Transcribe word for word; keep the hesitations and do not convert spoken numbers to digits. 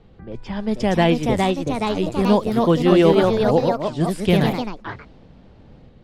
めちゃめちゃ大事です。相手の自己重要感を傷つけない。